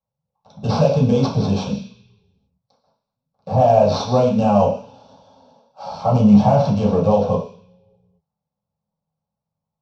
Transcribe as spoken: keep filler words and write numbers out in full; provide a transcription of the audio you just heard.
the second base position has right now, I mean, you have to give Rodolfo